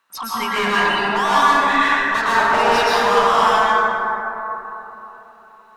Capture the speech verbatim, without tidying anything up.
Something